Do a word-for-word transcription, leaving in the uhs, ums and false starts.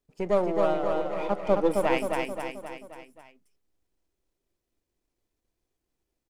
كده وحاطه الرز عادي.